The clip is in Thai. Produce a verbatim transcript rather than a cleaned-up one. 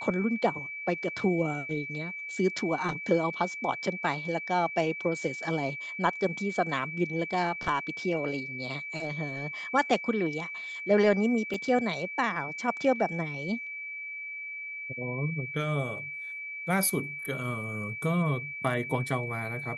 คนรุ่นเก่าไปกับทัวร์อะไรอย่างเงี้ยซื้อทัวร์อ่ะเธอเอาพาสปอร์ตฉันไปแล้วก็ไป process อะไรนัดกันที่สนามบินแล้วก็พาไปเที่ยวอะไรอย่างเงี้ยเออฮะว่าแต่คุณหลุยอะเร็วๆนี้มีไปเที่ยวไหนเปล่าชอบเที่ยวแบบไหนอ๋อก็ล่าสุดเอ่อก็ไปกวางโจวมานะครับ